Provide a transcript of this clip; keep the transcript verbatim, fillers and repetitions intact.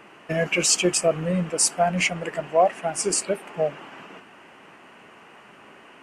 In the United States Army in the Spanish-American War, Francis left home.